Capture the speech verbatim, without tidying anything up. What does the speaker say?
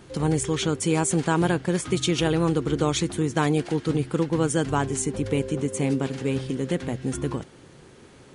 Poštovani slušalci, ja sam Tamara Krstić i želim vam dobrodošlicu u izdanje Kulturnih krugova za dvadeset peti decembar dve hiljade petnaeste. godine.